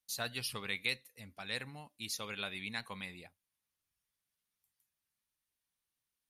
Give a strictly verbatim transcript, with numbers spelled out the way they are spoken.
Ensayo sobre Goethe en Palermo y sobre la Divina Comedia.